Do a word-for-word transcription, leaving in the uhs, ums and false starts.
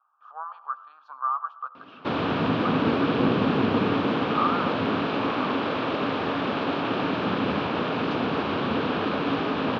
For me, we're thieves and robbers, but the sh-